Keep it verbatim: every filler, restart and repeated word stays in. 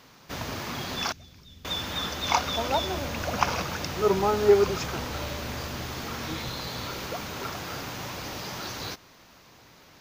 Нормальная водичка.